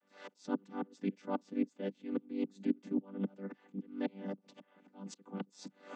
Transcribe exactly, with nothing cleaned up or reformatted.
Sometimes the atrocities that human beings do to one another may have dire consequence.